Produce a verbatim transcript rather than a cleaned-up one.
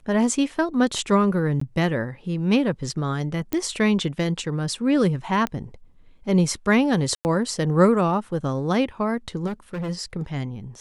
But as he felt much stronger and better, he made up his mind that this strange adventure must really have happened, and he sprang on his horse and rode off with a light heart to look for his companions.